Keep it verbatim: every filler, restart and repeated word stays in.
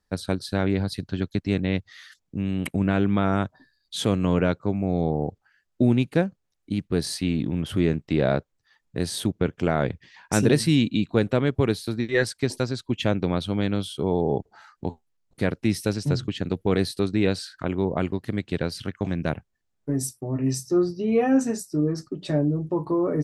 la salsa vieja siento yo que tiene mm, un alma sonora como única y pues sí, un- su identidad es súper clave. Andrés, Sí. y, y cuéntame por estos días qué estás escuchando más o menos o, o qué artistas estás Mm. escuchando por estos días, algo, algo que me quieras recomendar. Pues por estos días estuve escuchando un poco,